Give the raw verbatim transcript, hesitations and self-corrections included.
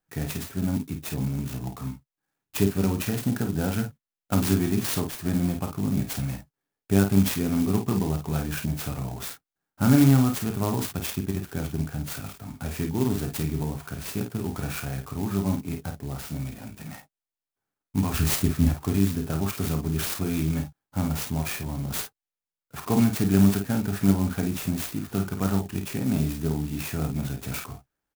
качественным и темным звуком. Четверо участников даже обзавелись собственными поклонницами. Пятым членом группы была клавишница Роуз. Она меняла цвет волос почти перед каждым концертом, а фигуру затягивала в корсеты, украшая кружевом и атласными лентами. «Боже, Стив, не обкурись до того, что забудешь свое имя», — она сморщила нос. В комнате для музыкантов меланхоличный Стив только пожал плечами и сделал еще одну затяжку.